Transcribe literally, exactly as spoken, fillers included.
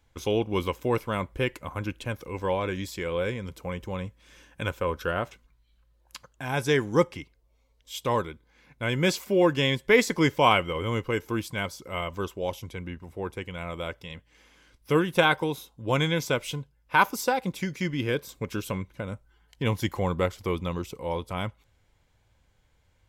Sold was a fourth round pick, one hundred tenth overall out of U C L A in the twenty twenty N F L draft. As a rookie, started. Now, he missed four games, basically five, though. He only played three snaps uh, versus Washington before taking out of that game. thirty tackles, one interception, half a sack, and two Q B hits, which are some kind of, you don't see cornerbacks with those numbers all the time.